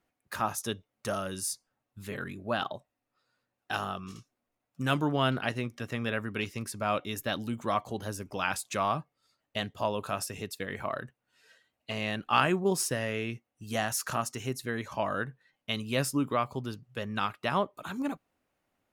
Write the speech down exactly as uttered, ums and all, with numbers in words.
Costa does very well. Um, number one, I think the thing that everybody thinks about is that Luke Rockhold has a glass jaw and Paulo Costa hits very hard. And I will say, yes, Costa hits very hard. And yes, Luke Rockhold has been knocked out, but I'm going to